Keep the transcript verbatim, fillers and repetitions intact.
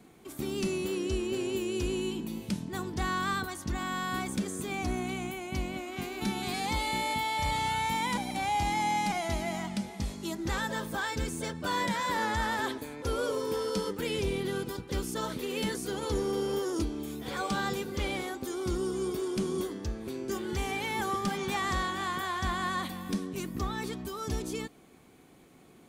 Enfim, não dá mais pra esquecer. E nada vai nos separar. O brilho do teu sorriso é o alimento do meu olhar. E pode tudo te...